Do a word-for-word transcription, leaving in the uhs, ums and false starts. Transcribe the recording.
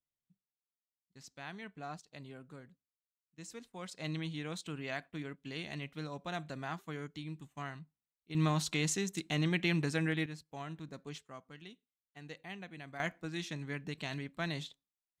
Just spam your blast and you're good. This will force enemy heroes to react to your play and it will open up the map for your team to farm. In most cases, the enemy team doesn't really respond to the push properly and they end up in a bad position where they can be punished.